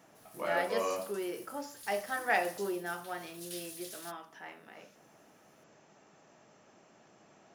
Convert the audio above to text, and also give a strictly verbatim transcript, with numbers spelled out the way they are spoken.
ya just screw it cause I can't write a good enough one anyway in this amount of time right